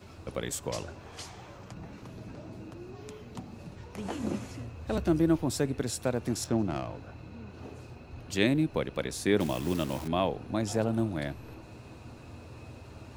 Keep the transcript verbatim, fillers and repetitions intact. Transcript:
para a escola. Ela também não consegue prestar atenção na aula. Jenny pode parecer uma aluna normal, mas ela não é.